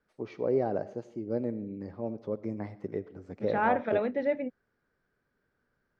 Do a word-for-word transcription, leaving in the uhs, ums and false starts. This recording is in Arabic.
وشوية على أساس يبان إن هو متوجه ناحية القبلة، مش ذكاء بقى عارفه، لو وكده. انت شايف ان